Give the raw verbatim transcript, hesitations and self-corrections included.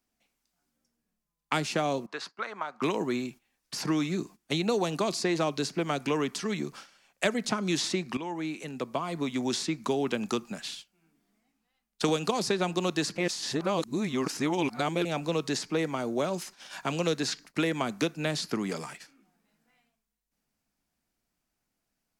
I shall display my glory through you. And you know, when God says, I'll display my glory through you, every time you see glory in the Bible, you will see gold and goodness. So when God says, I'm going to display, I'm going to display my wealth, I'm going to display my goodness through your life.